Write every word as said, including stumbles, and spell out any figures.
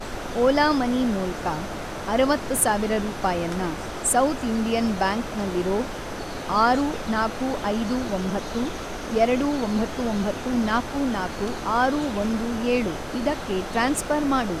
ಓಲಾ ಮನಿ ಮೂಲ್ಕ ಅರವತ್ತು ಸಾವಿರ ರೂಪಾಯನ್ನ ಸೌಥ್ ಇಂಡಿಯನ್ ಬ್ಯಾಂಕ್ ನಲ್ಲಿರೋ ಆರು ನಾಲ್ಕು ಐದು ಒಂಬತ್ತು ಎರಡು ಒಂಬತ್ತು ಒಂಬತ್ತು ನಾಲ್ಕು ನಾಲ್ಕು ಆರು ಒಂದು ಏಳು ಇದಕ್ಕೆ ಟ್ರಾನ್ಸ್‌ಫ಼ರ್ ಮಾಡು.